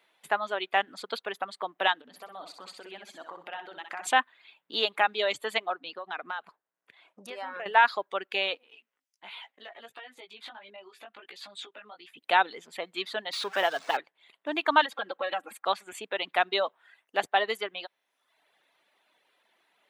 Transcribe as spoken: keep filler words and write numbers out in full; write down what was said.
estamos ahorita, nosotros pero estamos comprando, no estamos construyendo, sino comprando una casa, y en cambio este es en hormigón armado. Y yeah. es un relajo porque las paredes de gypsum a mí me gustan porque son súper modificables, o sea, el gypsum es súper adaptable. Lo único malo es cuando cuelgas las cosas así, pero en cambio las paredes de hormigón